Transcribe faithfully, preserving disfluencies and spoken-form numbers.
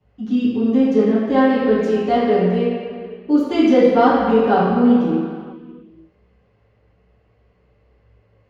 गी उं'दे जनम ध्याड़े पर चेतै करदे उसदे जज्बात बेकाबू होई गे।